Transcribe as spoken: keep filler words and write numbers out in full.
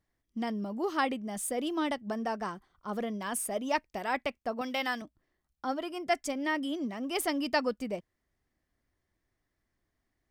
ನನ್ ಮಗು ಹಾಡಿದ್ನ ಸರಿ ಮಾಡಕ್ ಬಂದಾಗ ಅವ್ರನ್ನ ಸರ್ಯಾಗ್ ತರಾಟೆಗ್ ತಗೊಂಡೆ ನಾನು. ಅವ್ರಿಗಿಂತ ಚೆನ್ನಾಗಿ ನಂಗೇ ಸಂಗೀತ ಗೊತ್ತಿದೆ.